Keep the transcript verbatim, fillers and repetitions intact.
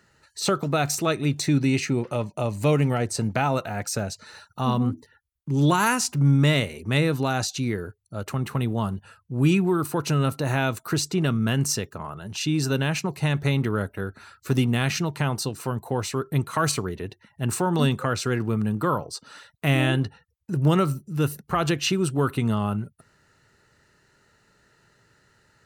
circle back slightly to the issue of, of voting rights and ballot access. Um, mm-hmm. Last May, May of last year, uh, twenty twenty-one, we were fortunate enough to have Christina Mensick on, and she's the National Campaign Director for the National Council for Incarcer- Incarcerated and Formerly Incarcerated Women and Girls. And mm-hmm. one of the th- projects she was working on